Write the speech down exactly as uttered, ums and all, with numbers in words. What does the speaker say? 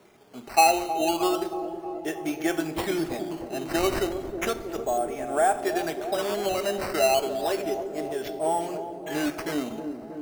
And Pilate ordered it be given to him. And Joseph took the body and wrapped it in a clean linen shroud and laid it in his own new tomb.